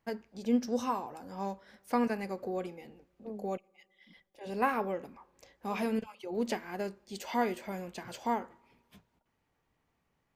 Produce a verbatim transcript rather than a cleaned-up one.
它已经煮好了，然后放在那个锅里面，嗯锅里面就是辣味儿的嘛。然后还有那种油炸的一串儿一串儿那种炸串儿，